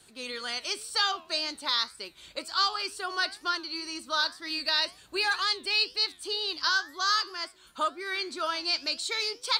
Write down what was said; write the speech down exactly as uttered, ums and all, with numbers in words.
Gatorland. It's so fantastic. It's always so much fun to do these vlogs for you guys. We are on day fifteen of Vlogmas. Hope you're enjoying it. Make sure you check